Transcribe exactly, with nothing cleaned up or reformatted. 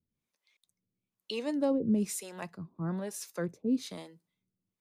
Even though it may seem like a harmless flirtation,